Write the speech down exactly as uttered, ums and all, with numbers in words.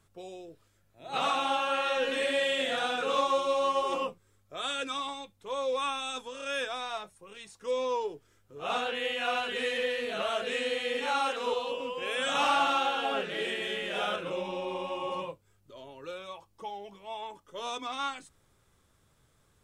Paul. Allez-allo, à Nantes, au Havre et à Frisco. Allez, allez, allez, allô, et allez, allô, dans leur camp grand comme un